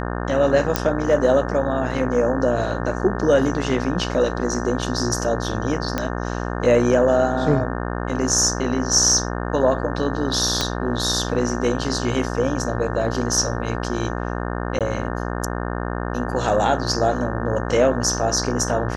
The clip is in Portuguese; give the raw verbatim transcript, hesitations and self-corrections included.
ela leva a família dela para uma reunião da, da cúpula ali do G vinte, que ela é presidente dos Estados Unidos, né? E aí ela, eles, eles colocam todos os presidentes de reféns, na verdade eles são meio que é, encurralados lá no, no hotel, no espaço que eles estavam